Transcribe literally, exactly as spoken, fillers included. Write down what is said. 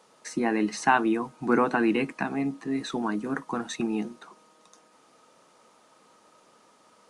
La gracia del sabio brota directamente de su mayor conocimiento.